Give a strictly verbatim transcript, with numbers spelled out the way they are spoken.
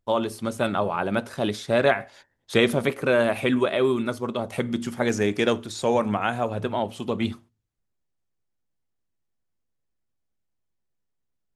خالص مثلا او على مدخل الشارع، شايفها فكرة حلوة قوي، والناس برضو هتحب تشوف حاجة زي كده وتتصور معاها وهتبقى مبسوطة بيها.